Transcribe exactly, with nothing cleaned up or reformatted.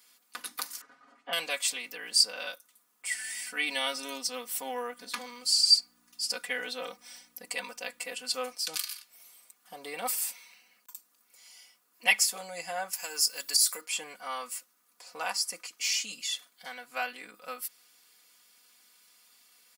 And actually there's uh, three nozzles, or four, because one's stuck here as well. They came with that kit as well, so handy enough. Next one we have has a description of plastic sheet and a value of